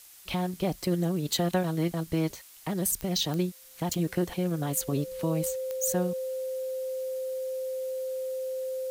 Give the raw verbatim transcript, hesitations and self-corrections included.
can get to know each other a little bit, and especially that you could hear my sweet voice. So